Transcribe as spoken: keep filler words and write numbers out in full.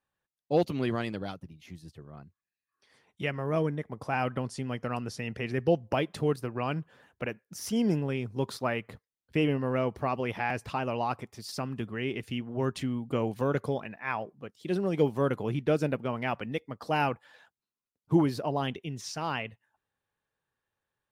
ultimately running the route that he chooses to run. Yeah, Moreau and Nick McLeod don't seem like they're on the same page. They both bite towards the run, but it seemingly looks like Fabian Moreau probably has Tyler Lockett to some degree if he were to go vertical and out, but he doesn't really go vertical. He does end up going out, but Nick McLeod, who is aligned inside,